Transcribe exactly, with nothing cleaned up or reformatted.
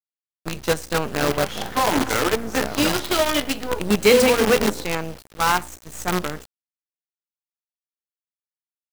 We just don't know what that stronger is. So. You used to only be doing... He did take the witness stand last December.